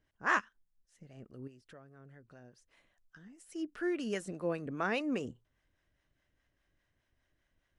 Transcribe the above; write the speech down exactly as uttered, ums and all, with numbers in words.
Ah, said Aunt Louise, drawing on her gloves. I see Prudy isn't going to mind me.